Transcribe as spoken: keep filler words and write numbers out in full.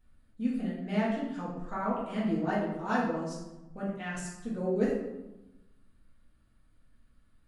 You can imagine how proud and delighted I was when asked to go with me.